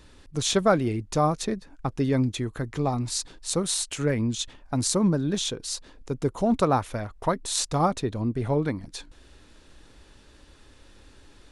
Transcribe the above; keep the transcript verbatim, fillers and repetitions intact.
The Chevalier darted at the young Duke a glance so strange and so malicious that the Comte de la Fère quite started on beholding it.